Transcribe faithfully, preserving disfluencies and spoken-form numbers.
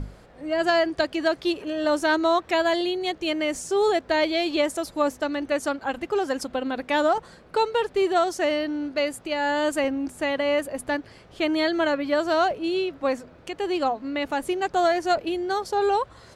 Ya saben, Tokidoki, los amo. Cada línea tiene su detalle y estos justamente son artículos del supermercado convertidos en bestias, en seres. Están genial, maravilloso y pues, ¿qué te digo? Me fascina todo eso y no solo